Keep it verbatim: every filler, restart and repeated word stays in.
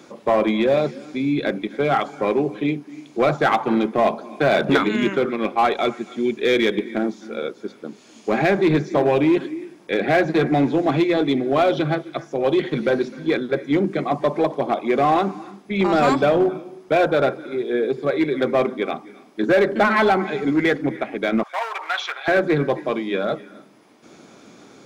طاريات في الدفاع الصاروخي واسعة النطاق ثاد نعم. اللي هي Terminal High Altitude Area Defense System. وهذه الصواريخ هذه المنظومة هي لمواجهة الصواريخ البالستية التي يمكن أن تطلقها إيران فيما أه. لو بادرت إسرائيل إلى ضرب إيران. لذلك تعلم الولايات المتحدة أن فور نشر هذه البطاريات